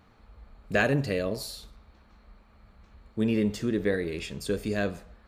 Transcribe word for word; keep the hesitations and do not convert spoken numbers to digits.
That entails we need intuitive variation. So if you have